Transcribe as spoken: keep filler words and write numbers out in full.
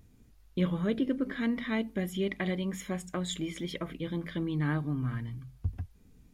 Ihre heutige Bekanntheit basiert allerdings fast ausschließlich auf ihren Kriminalromanen.